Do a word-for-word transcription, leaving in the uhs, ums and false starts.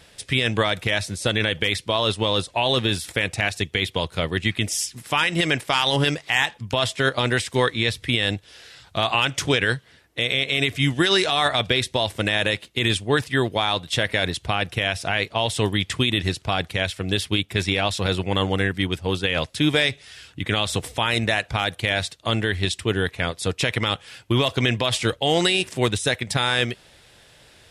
E S P N broadcast and Sunday Night Baseball, as well as all of his fantastic baseball coverage. You can find him and follow him at Buster underscore E S P N uh, on Twitter. And if you really are a baseball fanatic, it is worth your while to check out his podcast. I also retweeted his podcast from this week because he also has a one-on-one interview with Jose Altuve. You can also find that podcast under his Twitter account. So check him out. We welcome in Buster Olney for the second time.